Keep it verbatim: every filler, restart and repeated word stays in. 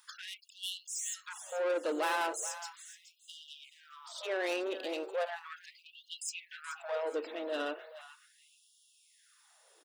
For the last hearing in Gwinnett, North Dakota, to kind of